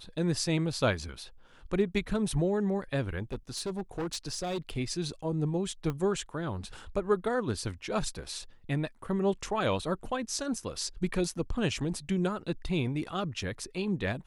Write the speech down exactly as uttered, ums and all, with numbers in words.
and the same assizes, but it becomes more and more evident that the civil courts decide cases on the most diverse grounds, but regardless of justice, and that criminal trials are quite senseless because the punishments do not attain the objects aimed at